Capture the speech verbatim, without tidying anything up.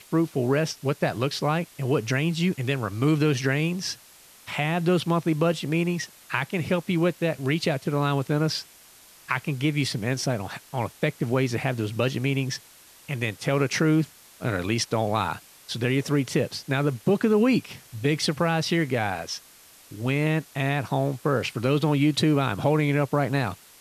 fruitful rest, what that looks like and what drains you, and then remove those drains. Have those monthly budget meetings. I can help you with that. Reach out to the Line Within Us. I can give you some insight on, on effective ways to have those budget meetings, and then tell the truth, or at least don't lie. So there are your three tips. Now, the book of the week. Big surprise here, guys. Win at Home First. For those on YouTube, I'm holding it up right now.